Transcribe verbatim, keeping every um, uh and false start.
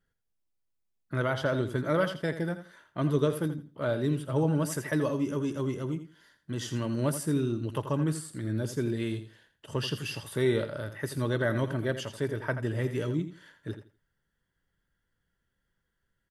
انا بعشق له الفيلم، انا بعشق كده كده. اندرو جارفيلد آه ليه مس... هو ممثل حلو قوي قوي قوي قوي. مش م- ممثل متقمص من الناس اللي تخش في الشخصيه، آه تحس ان هو جايب، يعني هو كان جايب شخصيه الحد الهادي قوي.